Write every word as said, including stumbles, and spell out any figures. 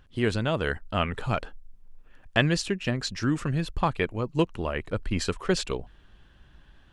Here's another, uncut." And Mister Jenks drew from his pocket what looked like a piece of crystal.